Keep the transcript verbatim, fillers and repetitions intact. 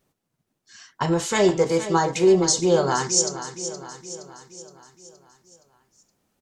I'm afraid that if my dream is realized,